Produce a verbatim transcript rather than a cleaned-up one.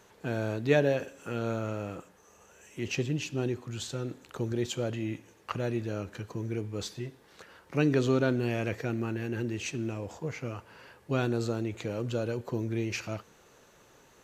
دیارە یەکێتی نیشتمانی کوردستان کۆنگرەی چواری قراریدا کە کۆنگرە ببەستی ڕەنگە زۆران نایارەکانمانیان هەندێک چین ناوە خۆشە وایان نەزانی کە ئەم جارە ئەو کۆنگرەی ئیشقاق